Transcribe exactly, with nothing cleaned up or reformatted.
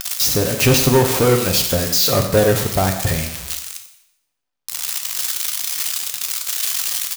that adjustable firmness beds are better for back pain.